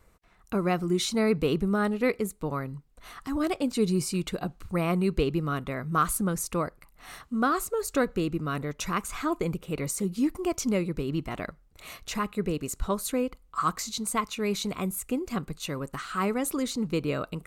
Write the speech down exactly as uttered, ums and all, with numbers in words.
A revolutionary baby monitor is born. I want to introduce you to a brand new baby monitor, Masimo Stork. Masimo Stork Baby Monitor tracks health indicators so you can get to know your baby better. Track your baby's pulse rate, oxygen saturation, and skin temperature with a high-resolution video and